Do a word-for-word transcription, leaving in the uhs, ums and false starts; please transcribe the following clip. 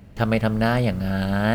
ทำไมทำหน้าอย่างนั้น